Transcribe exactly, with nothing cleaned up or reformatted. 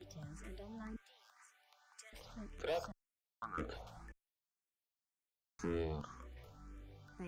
items and online deals. Just Креатор.